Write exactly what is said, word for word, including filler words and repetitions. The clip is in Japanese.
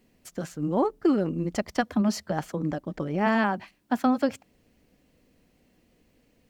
とすごくめちゃくちゃ楽しく遊んだことや、まあ、その時